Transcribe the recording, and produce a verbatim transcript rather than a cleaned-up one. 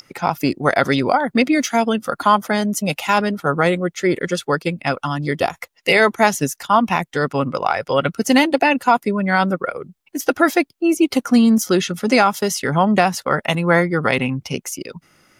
coffee wherever you are. Maybe you're traveling for a conference, in a cabin for a writing retreat, or just working out on your deck. The AeroPress is compact, durable, and reliable, and it puts an end to bad coffee when you're on the road. It's the perfect, easy-to-clean solution for the office, your home desk, or anywhere your writing takes you.